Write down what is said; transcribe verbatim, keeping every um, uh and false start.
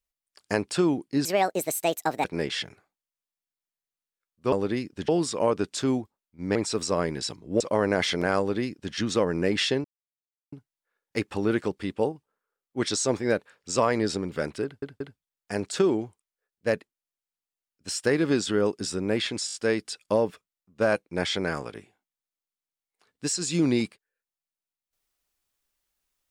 And two, Israel is the state of that nation. The Those are the two points of Zionism. One are a nationality, the Jews are a nation, a political people, which is something that Zionism invented. And two, that the state of Israel is the nation state of that nationality. This is unique